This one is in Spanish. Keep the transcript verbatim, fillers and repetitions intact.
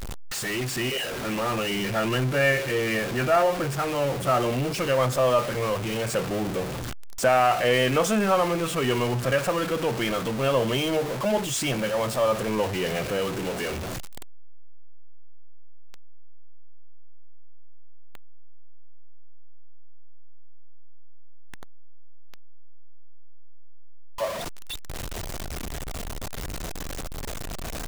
Sí, sí, hermano, y realmente eh, yo estaba pensando, o sea, lo mucho que ha avanzado la tecnología en ese punto. O sea, eh, no sé si solamente soy yo, me gustaría saber qué tú opinas. ¿Tú opinas lo mismo? ¿Cómo tú sientes que ha avanzado la tecnología en este último tiempo?